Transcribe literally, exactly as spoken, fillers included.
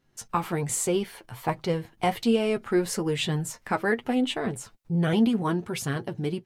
offering safe, effective, F D A-approved solutions covered by insurance. ninety-one percent of MIDI